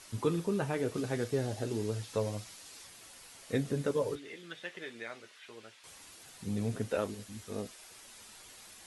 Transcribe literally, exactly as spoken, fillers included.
كل كل حاجة كل حاجة فيها الحلو والوحش طبعا. انت انت بقى قول لي ايه المشاكل اللي عندك في شغلك اللي ممكن تقابلك مثلا.